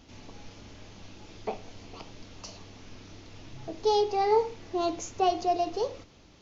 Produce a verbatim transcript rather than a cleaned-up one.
ওকে, চলো নেক্সট টাই চলে যাই।